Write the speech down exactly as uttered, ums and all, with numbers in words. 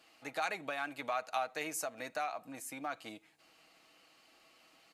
आधिकारिक बयान की बात आते ही सब नेता अपनी सीमा की